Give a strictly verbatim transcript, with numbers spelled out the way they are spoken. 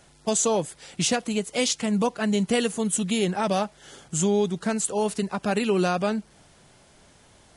Pass auf, ich hatte jetzt echt keinen Bock, an den Telefon zu gehen, aber so, du kannst auch auf den Apparillo labern.